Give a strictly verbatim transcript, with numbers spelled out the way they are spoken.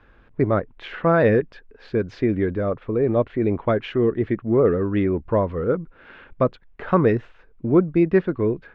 "We might try it," said Celia doubtfully, not feeling quite sure if it were a real proverb, "but cometh would be difficult.